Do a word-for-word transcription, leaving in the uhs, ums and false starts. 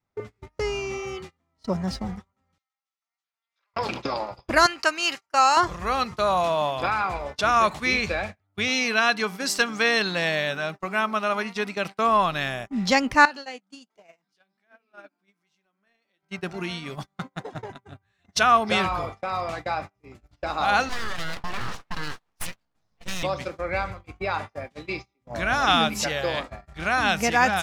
Suona, suona. Pronto? Pronto Mirko? Pronto! Ciao! Ciao, qui, qui Radio Westenwelle, dal programma della valigia di cartone. Giancarla e Dite. Giancarla qui vicino a me e Dite pure io. Ciao Mirko! Ciao, ciao ragazzi! Ciao! Allora, il vostro programma mi piace, è bellissimo. Grazie, grazie, grazie,